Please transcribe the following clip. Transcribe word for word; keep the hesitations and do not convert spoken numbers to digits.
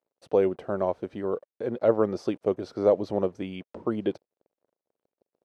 display would turn off if you were ever in the sleep focus, because that was one of the pre